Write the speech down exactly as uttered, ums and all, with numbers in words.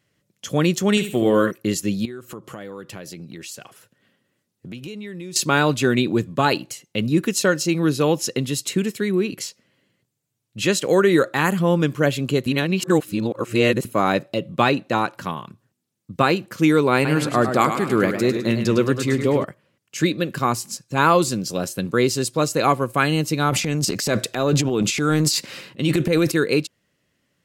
twenty twenty-four is the year for prioritizing yourself. Begin your new smile journey with Byte, and you could start seeing results in just two to three weeks. Just order your at-home impression kit, the ninety-five at byte dot com. Byte clear aligners are doctor-directed and delivered to your door. Treatment costs thousands less than braces, plus they offer financing options, accept eligible insurance, and you can pay with your H